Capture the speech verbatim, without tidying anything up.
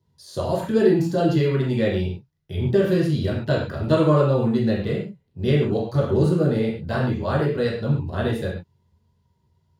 Software install చేయబడింది గానీ interface ఎంత గందరగోళంగా ఉండిందంటే నేను ఒక్క రోజులోనే దాన్ని వాడే ప్రయత్నం మానేశాను.